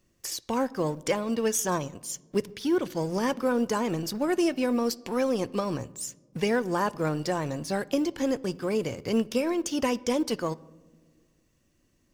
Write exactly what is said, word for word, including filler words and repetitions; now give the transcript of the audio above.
Sparkle down to a science with beautiful lab-grown diamonds worthy of your most brilliant moments. Their lab-grown diamonds are independently graded and guaranteed identical